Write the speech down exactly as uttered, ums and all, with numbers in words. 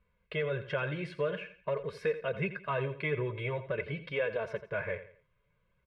केवल चालीस वर्ष और उससे अधिक आयु के रोगियों पर ही किया जा सकता है।